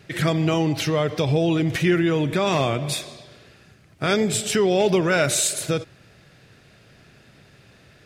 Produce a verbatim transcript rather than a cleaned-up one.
become known throughout the whole imperial guard and to all the rest that